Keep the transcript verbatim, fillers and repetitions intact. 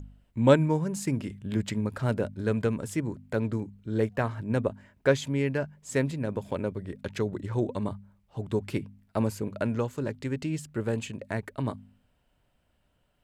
ꯃꯟꯃꯣꯍꯟ ꯁꯤꯡꯍꯒꯤ ꯂꯨꯆꯤꯡ ꯃꯈꯥꯗ ꯂꯝꯗꯝ ꯑꯁꯤꯕꯨ ꯇꯪꯗꯨ ꯂꯩꯇꯥꯍꯟꯅꯕ ꯀꯁꯃꯤꯔꯗ ꯁꯦꯝꯖꯤꯟꯅꯕ ꯍꯣꯠꯅꯕꯒꯤ ꯑꯆꯧꯕ ꯏꯍꯧ ꯑꯃ ꯍꯧꯗꯣꯛꯈꯤ ꯑꯃꯁꯨꯡ ꯑꯟꯂꯣꯐꯨꯜ ꯑꯦꯛꯇꯤꯚꯤꯇꯤꯁ ꯄ꯭ꯔꯤꯚꯦꯟꯁꯟ ꯑꯦꯛ ꯑꯃ